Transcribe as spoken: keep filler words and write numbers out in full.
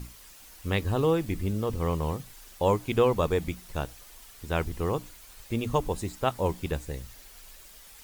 মেঘালয় বিভিন্ন ধৰণৰ অৰ্কিডৰ বাবে বিখ্যাত, যাৰ ভিতৰত তিনিশ পঁচিশটা অৰ্কিড আছে।